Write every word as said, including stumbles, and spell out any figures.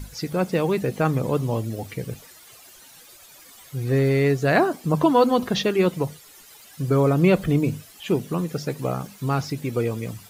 הסיטואציה ההורית הייתה מאוד מאוד מורכבת. וזה היה מקום מאוד מאוד קשה להיות בו, בעולמי הפנימי. שוב, לא מתעסק במה עשיתי ביום יום.